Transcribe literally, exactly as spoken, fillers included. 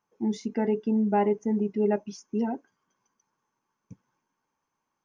Musikarekin baretzen dituela piztiak?